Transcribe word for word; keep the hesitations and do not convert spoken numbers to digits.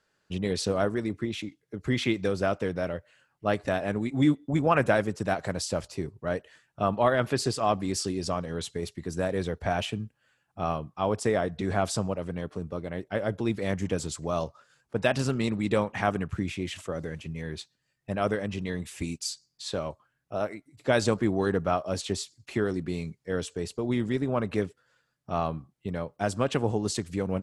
engineers. So I really appreciate appreciate those out there that are like that. And we we we want to dive into that kind of stuff too, right? Um, our emphasis obviously is on aerospace because that is our passion. Um, I would say I do have somewhat of an airplane bug, and I, I believe Andrew does as well. But that doesn't mean we don't have an appreciation for other engineers and other engineering feats. So uh, you guys don't be worried about us just purely being aerospace, but we really want to give, um, you know, as much of a holistic view on